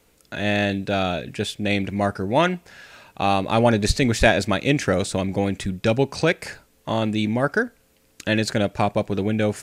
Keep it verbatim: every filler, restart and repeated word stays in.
and uh, just named marker one. Um, I want to distinguish that as my intro, so I'm going to double click on the marker, and it's going to pop up with a window